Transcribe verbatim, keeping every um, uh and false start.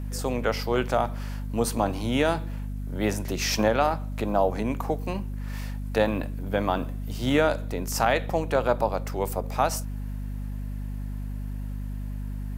Verletzungen der Schulter muss man hier wesentlich schneller genau hingucken, denn wenn man hier den Zeitpunkt der Reparatur verpasst,